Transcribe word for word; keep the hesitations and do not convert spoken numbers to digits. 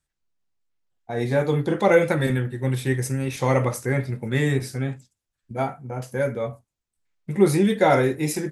Aí já tô me preparando também, né? Porque quando chega assim, aí chora bastante no começo, né? Dá, dá até dó. Inclusive, cara, esse